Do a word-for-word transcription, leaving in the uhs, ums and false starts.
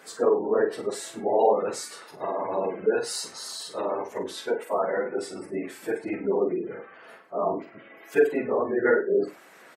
Let's go right to the smallest uh, of this uh, from Spitfire. This is the fifty millimeter. Um, fifty millimeter is